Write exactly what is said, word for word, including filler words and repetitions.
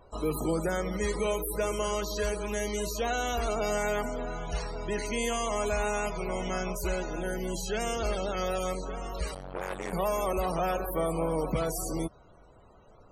به خودم میگفتم عاشق نمیشم، بی خیال عقل و منطق نمیشم، ولی حالا حرفمو پس می